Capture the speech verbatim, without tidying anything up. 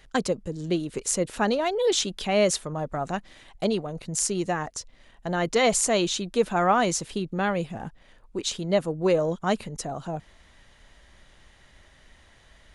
"I don't believe it," said Fanny. "I know she cares for my brother. Anyone can see that. And I dare say she'd give her eyes if he'd marry her, which he never will, I can tell her."